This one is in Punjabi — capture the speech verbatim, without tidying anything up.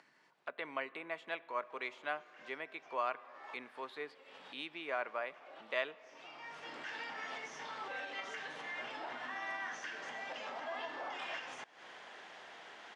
ਅਤੇ ਮਲਟੀਨੈਸ਼ਨਲ ਕਾਰਪੋਰੇਸ਼ਨਾਂ ਜਿਵੇਂ ਕਿ ਕੁਆਰਕ, ਇਨਫੋਸਿਸ, ਈ ਵੀ ਆਰ ਵਾਈ, ਡੈਲ